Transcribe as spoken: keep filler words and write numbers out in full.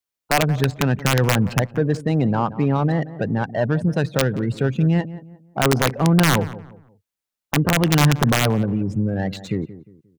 thought I was just going to try to run tech for this thing and not be on it, but not, ever since I started researching it, I was like, oh no, I'm probably going to have to buy one of these in the next two,